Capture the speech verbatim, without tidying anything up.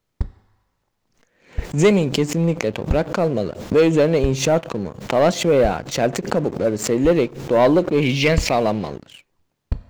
Zemin kesinlikle toprak kalmalı ve üzerine inşaat kumu, talaş veya çeltik kabukları serilerek doğallık ve hijyen sağlanmalıdır.